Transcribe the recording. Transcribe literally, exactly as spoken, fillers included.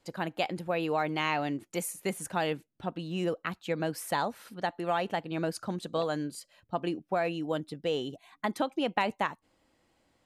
to kind of get into where you are now, and this this is kind of probably you at your most self, would that be right? Like, and you're most comfortable and probably where you want to be. And talk to me about that.